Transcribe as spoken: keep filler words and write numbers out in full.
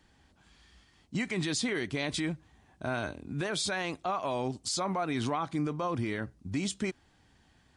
You can just hear it, can't you? Uh, they're saying, uh-oh, somebody's rocking the boat here. These people